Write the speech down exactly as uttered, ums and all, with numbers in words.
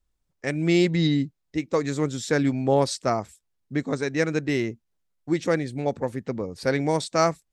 And maybe TikTok just wants to sell you more stuff. Because at the end of the day, which one is more profitable? Selling more stuff